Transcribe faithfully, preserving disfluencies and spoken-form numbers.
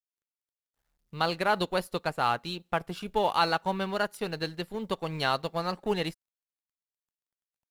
Malgrado questo Casati partecipò alla commemorazione del defunto cognato con alcuni